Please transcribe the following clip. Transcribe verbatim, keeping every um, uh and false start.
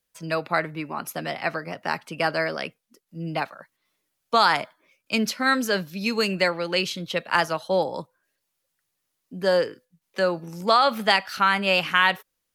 No part of me wants them to ever get back together, like never. But in terms of viewing their relationship as a whole, the the love that Kanye had